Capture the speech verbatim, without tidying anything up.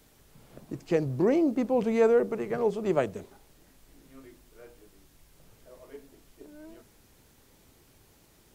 It can bring people together, but it can also divide them.